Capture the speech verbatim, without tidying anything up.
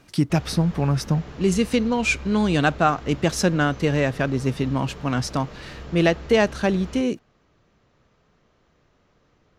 qui est absent pour l'instant ? Les effets de manche, non, il n'y en a pas. Et personne n'a intérêt à faire des effets de manche pour l'instant. Mais la théâtralité...